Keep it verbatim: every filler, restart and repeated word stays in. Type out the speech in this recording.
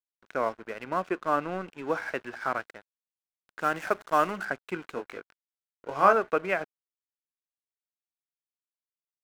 الكواكب، يعني ما في قانون يوحد الحركة، كان يحط قانون حق كل كوكب، وهذا طبيعة